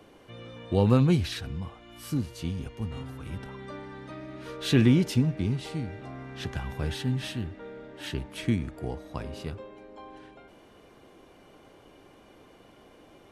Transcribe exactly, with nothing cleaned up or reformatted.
我问为什么，自己也不能回答。是离情别绪，是感怀身世，是去国怀乡。